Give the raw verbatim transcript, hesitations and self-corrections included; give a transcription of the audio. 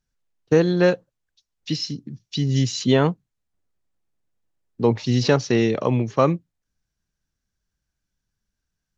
Quel physi- physicien, donc physicien c'est homme ou femme,